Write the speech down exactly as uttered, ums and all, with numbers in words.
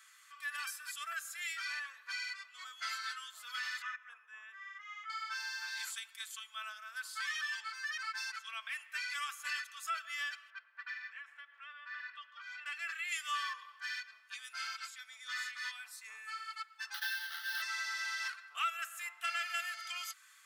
Que de ascenso recibe, no me busquen, no se van a sorprender. Me dicen que soy mal agradecido, solamente quiero hacer las cosas bien. Desde plebe me tocó ser aguerrido, y bendito sea mi Dios, sigo al cielo. Madrecita, le agradezco los